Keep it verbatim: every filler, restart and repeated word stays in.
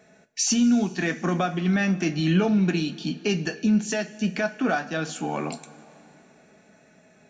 Si nutre probabilmente di lombrichi ed insetti catturati al suolo.